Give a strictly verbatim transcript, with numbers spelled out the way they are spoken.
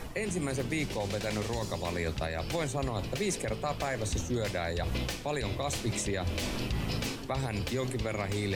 Ensimmäisen viikon on vetänyt ruokavaliota ja voin sanoa, että viisi kertaa päivässä syödään ja paljon kasviksia, vähän jonkin verran hiili,